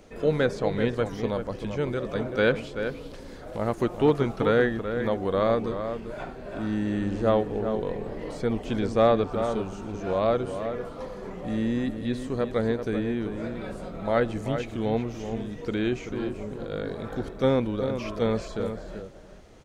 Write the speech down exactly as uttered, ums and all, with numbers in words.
comercialmente, vai funcionar a partir de janeiro, está em teste, mas já foi toda entregue, inaugurada e já sendo utilizada pelos seus usuários. E isso representa aí mais de vinte quilômetros de trecho, é, encurtando a distância